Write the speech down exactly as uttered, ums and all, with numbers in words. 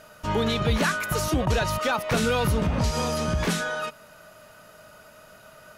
Bo niby jak chcesz ubrać w kaftan rozum?